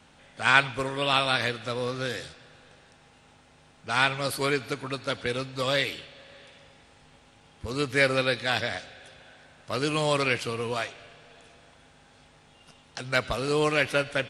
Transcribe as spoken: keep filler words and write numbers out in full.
நான் பிறந்தநாளாக இருந்தபோது நான் மசூரித்து கொடுத்த பெருந்தொகை பொது தேர்தலுக்காக பதினோரு லட்சம் ரூபாய். அந்த பதினோரு லட்சத்தை